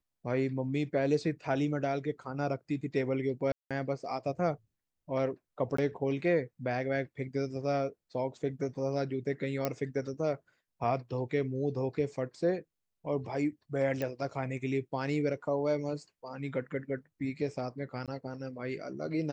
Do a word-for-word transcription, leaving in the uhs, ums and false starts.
भाई मम्मी पहले से थाली में डाल के खाना रखती थी टेबल के ऊपर, मैं बस आता था और कपड़े खोल के बैग वैग फेंक देता था, सॉक्स फेंक देता था, जूते कहीं और फेंक देता था, हाथ धो के मुंह धो के फट से, और भाई बैठ जाता था खाने के लिए। पानी भी रखा हुआ है, मस्त पानी गट गट गट पी के साथ में खाना खाना है भाई, अलग ही